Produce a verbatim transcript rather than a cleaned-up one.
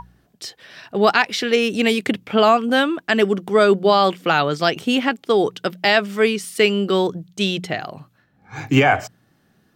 Well, actually, you know, you could plant them and it would grow wildflowers. Like, he had thought of every single detail. Yes.